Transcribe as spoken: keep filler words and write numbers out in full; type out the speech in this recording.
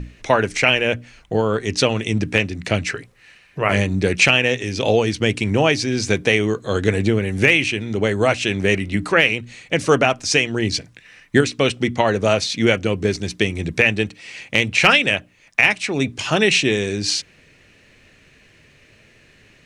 part of China or its own independent country. Right. And uh, China is always making noises that they are going to do an invasion the way Russia invaded Ukraine, and for about the same reason. You're supposed to be part of us. You have no business being independent. And China actually punishes